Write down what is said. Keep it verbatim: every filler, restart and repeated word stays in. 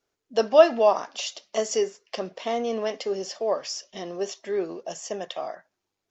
The boy watched as his companion went to his horse and withdrew a scimitar.